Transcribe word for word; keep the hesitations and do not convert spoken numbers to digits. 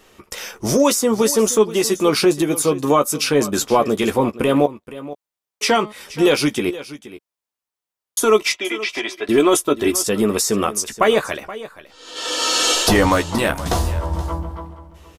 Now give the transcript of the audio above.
восемь восемьсот десять ноль шесть девятьсот двадцать шесть, бесплатный телефон прямо для жителей. сорок четыре четыреста девяносто тридцать один восемнадцать. Поехали. Тема дня.